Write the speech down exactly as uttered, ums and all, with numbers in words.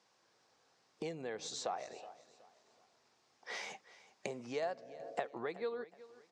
in their society. And yet, at regular